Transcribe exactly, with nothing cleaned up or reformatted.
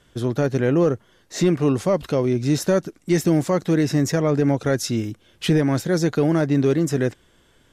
Rezultatele lor, simplul fapt că au existat, este un factor esențial al democrației și demonstrează că una din dorințele